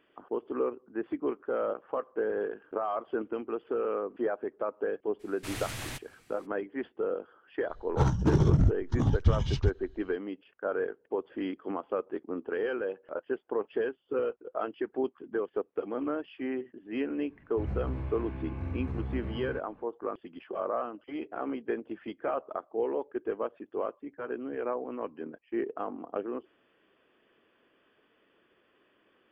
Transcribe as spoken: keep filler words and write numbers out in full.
a posturilor, desigur că foarte rar se întâmplă să fie afectate posturile didactice, dar mai există și acolo. Să există clase cu efective mici care pot fi comasate între ele. Acest proces a început de o săptămână și zilnic căutăm soluții. Inclusiv ieri am fost la Sighișoara și am identificat acolo câteva situații care nu erau în ordine și am ajuns